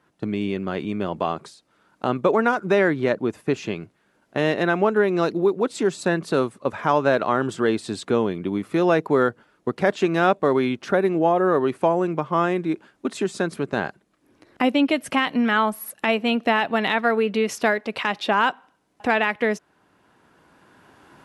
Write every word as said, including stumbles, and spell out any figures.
to me in my email box. Um, but we're not there yet with phishing. And, and I'm wondering, like, wh- what's your sense of, of how that arms race is going? Do we feel like we're we're catching up? Are we treading water? Are we falling behind? You, what's your sense with that? I think it's cat and mouse. I think that whenever we do start to catch up, threat actors